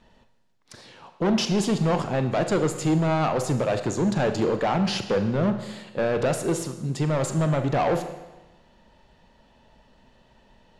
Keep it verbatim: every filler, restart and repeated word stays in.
Und schließlich noch ein weiteres Thema aus dem Bereich Gesundheit, die Organspende. Das ist ein Thema, was immer mal wieder aufkommt.